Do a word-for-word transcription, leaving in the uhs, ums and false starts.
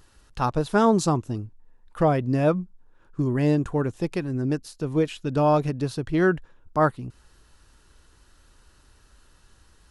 "Top has found something!" cried Neb, who ran toward a thicket in the midst of which the dog had disappeared, barking.